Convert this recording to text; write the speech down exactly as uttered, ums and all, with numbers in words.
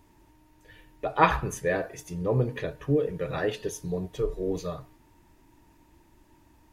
Beachtenswert ist die Nomenklatur im Bereich des Monte Rosa.